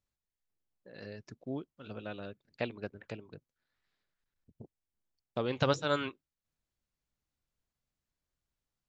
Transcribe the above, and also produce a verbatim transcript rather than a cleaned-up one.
آه، تكون ولا لا لا نتكلم بجد نتكلم بجد. طب انت مثلا